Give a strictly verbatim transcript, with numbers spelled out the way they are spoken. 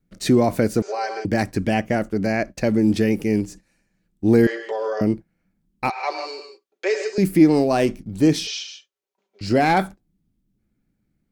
two offensive linemen back to back after that, Tevin Jenkins, Larry Borom. I- I'm basically feeling like this draft